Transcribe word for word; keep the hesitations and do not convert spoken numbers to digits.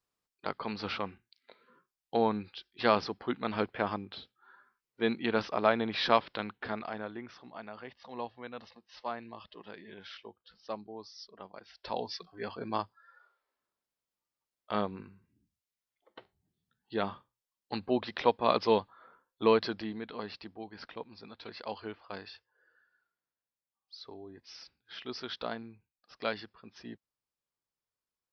Da kommen sie schon. Und ja, so pullt man halt per Hand. Wenn ihr das alleine nicht schafft, dann kann einer links rum, einer rechts rumlaufen, wenn er das mit Zweien macht. Oder ihr schluckt Sambos oder weiße Taus oder wie auch immer. Ähm, ja. Und Bogi-Klopper, also Leute, die mit euch die Bogis kloppen, sind natürlich auch hilfreich. So, jetzt Schlüsselstein, das gleiche Prinzip.